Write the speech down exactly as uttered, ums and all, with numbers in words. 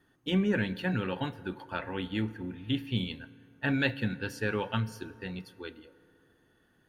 Imiren kan ulɣent deg uqerruy-iw tewlafin am wakken d asaru amsebtan i ttwaliɣ.